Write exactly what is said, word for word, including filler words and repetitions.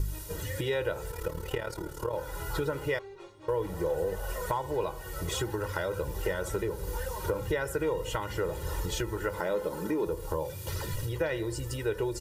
Viera 等 P S 五 Pro， 就算 P S 五 Pro 有发布了，你是不是还要等 P S 六？ 等 P S 六 上市了，你是不是还要等六的 Pro？ 一代游戏机的周期